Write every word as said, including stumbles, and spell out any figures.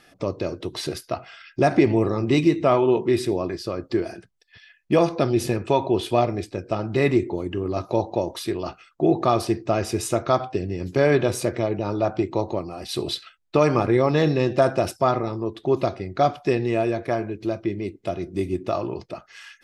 toteutuksesta. Läpimurron digitaulu visualisoi työn. Johtamisen fokus varmistetaan dedikoiduilla kokouksilla. Kuukausittaisessa kapteenien pöydässä käydään läpi kokonaisuus. Toimari on ennen tätä sparrannut kutakin kapteenia ja käynyt läpi mittarit digitaululta.